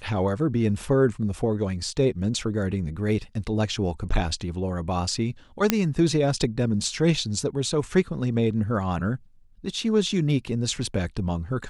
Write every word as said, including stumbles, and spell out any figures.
however, be inferred from the foregoing statements regarding the great intellectual capacity of Laura Bassi, or the enthusiastic demonstrations that were so frequently made in her honor, that she was unique in this respect among her